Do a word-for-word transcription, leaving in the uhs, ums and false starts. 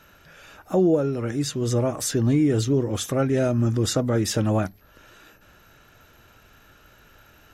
أول رئيس وزراء صيني يزور أستراليا منذ سبع سنوات.